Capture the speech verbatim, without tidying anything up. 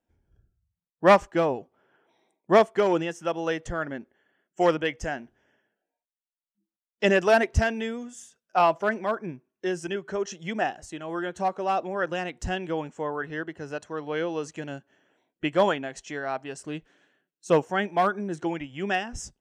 Rough go. Rough go in the N C double A tournament for the Big Ten. In Atlantic ten news, uh, Frank Martin is the new coach at UMass. You know, we're going to talk a lot more Atlantic ten going forward here because that's where Loyola is going to be going next year, obviously. So Frank Martin is going to UMass.